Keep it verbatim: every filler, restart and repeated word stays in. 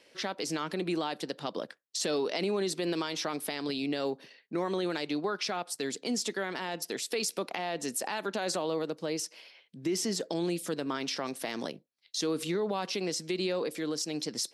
workshop is not going to be live to the public. So anyone who's been in the Mindstrong family, you know, normally when I do workshops, there's Instagram ads, there's Facebook ads, it's advertised all over the place. This is only for the Mindstrong family. So if you're watching this video, if you're listening to this